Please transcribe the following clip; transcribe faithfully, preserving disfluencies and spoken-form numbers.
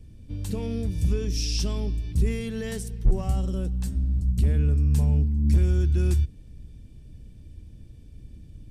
On veut chanter l'espoir qu'elle manque de